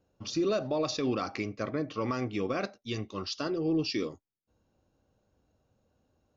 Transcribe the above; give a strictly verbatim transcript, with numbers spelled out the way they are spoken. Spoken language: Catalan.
Mozilla vol assegurar que Internet romangui obert i en constant evolució.